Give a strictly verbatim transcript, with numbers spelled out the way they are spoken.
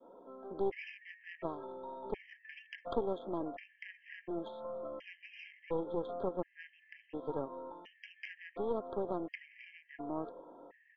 Diva, que los mandos ellos todo libro, día puedan amor,